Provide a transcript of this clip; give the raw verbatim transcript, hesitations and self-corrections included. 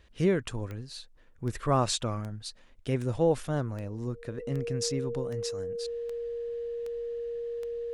Here Torres, with crossed arms, gave the whole family a look of inconceivable insolence.